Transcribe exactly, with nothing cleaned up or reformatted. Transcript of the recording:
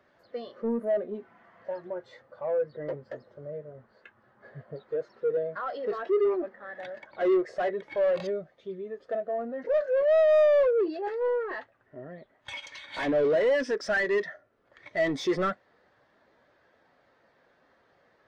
Thanks. Who'd want to eat that much collard greens and tomatoes? Just kidding. I'll eat Just lots kidding. of avocado. Are you excited for our new T V that's going to go in there? Woohoo! Yeah! Alright. I know Leia's excited, and she's not